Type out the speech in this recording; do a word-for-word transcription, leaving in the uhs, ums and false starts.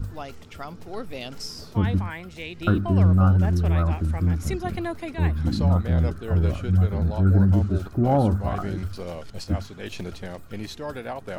like Trump or Vance. I find J D tolerable. That's what I got from it. Seems like an okay guy. I saw a man up there that should have been a lot more humbled by surviving his uh, assassination attempt, and he started out that